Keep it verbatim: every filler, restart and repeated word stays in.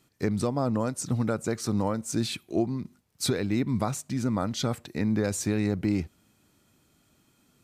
im Sommer neunzehnhundertsechsundneunzig, um zu erleben, was diese Mannschaft in der Serie B